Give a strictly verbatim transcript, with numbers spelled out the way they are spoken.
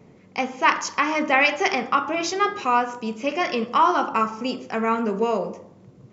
As such, I have directed an operational pause be taken in all of our fleets around the world.